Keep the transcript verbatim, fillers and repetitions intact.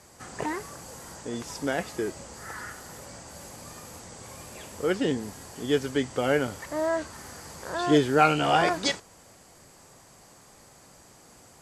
Huh? He smashed it. Look at him. He gets a big boner. Uh, uh, she goes running away. Uh, Get